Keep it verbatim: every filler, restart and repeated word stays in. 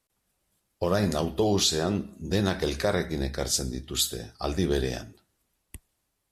Orain autobusean denak elkarrekin ekartzen dituzte, aldi berean.